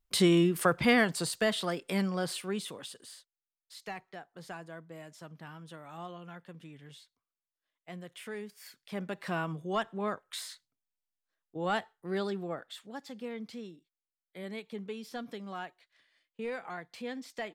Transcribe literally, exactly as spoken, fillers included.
to, for parents especially, endless resources stacked up beside our bed sometimes or all on our computers. And the truth can become what works, what really works, what's a guarantee. And it can be something like, here are ten statements